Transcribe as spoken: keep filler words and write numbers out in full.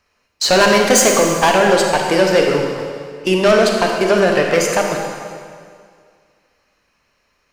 Solamente se contaron los partidos de grupo y no los partidos de repesca.